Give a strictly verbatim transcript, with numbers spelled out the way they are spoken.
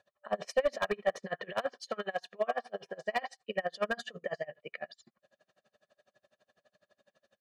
Els seus hàbitats naturals són les vores dels deserts i les zones subdesèrtiques.